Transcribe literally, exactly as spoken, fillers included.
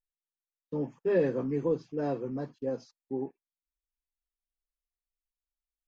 Son frère Miroslav Matyaszko.